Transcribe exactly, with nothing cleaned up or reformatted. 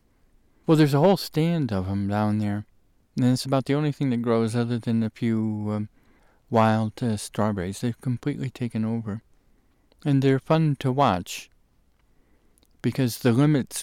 Well, there's a whole stand of them down there, and it's about the only thing that grows other than a few um, wild uh, strawberries. They've completely taken over. And they're fun to watch, because the limits